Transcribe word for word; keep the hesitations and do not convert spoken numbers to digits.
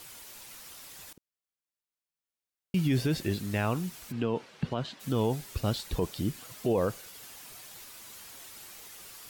Uses is noun no plus no plus toki, or